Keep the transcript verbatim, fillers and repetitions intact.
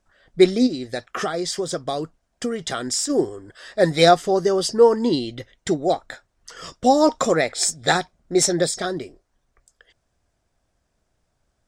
believed that Christ was about to return soon, and therefore there was no need to work. Paul corrects that misunderstanding.